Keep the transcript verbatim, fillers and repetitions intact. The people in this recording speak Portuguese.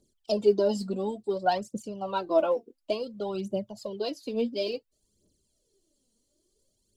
entre dois grupos lá, esqueci o nome agora. Tem o dois, né? São dois filmes dele.